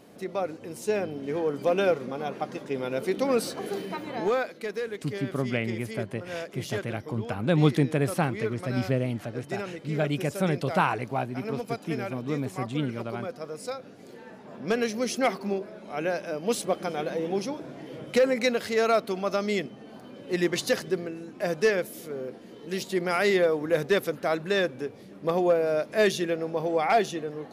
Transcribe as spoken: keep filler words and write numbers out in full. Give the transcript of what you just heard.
Tutti i problemi che state, che state raccontando. È molto interessante questa differenza, questa divaricazione totale quasi di prospettive. Sono due messaggini che ho davanti. اللي باش تخدم الاهداف الاجتماعيه والاهداف نتاع البلاد ما هو آجلا وما هو عاجلا